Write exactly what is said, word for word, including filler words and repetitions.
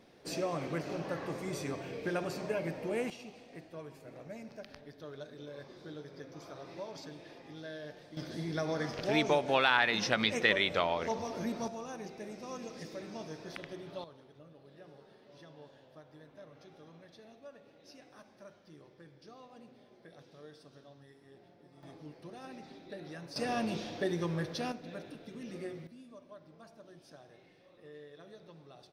Quel contatto fisico, quella possibilità che tu esci e trovi il ferramenta, e trovi la, il, quello che ti aggiusta la borsa, il, il, il, il lavoro in cuore. Ripopolare, diciamo, il ecco, territorio. Ripopolare il territorio e fare in modo che questo territorio, che noi lo vogliamo, diciamo, far diventare un centro commerciale naturale, sia attrattivo per giovani, per, attraverso fenomeni eh, culturali, per gli anziani, per i commercianti, per tutti quelli che vivono. Guardi, basta pensare, eh, la via Don Blasco.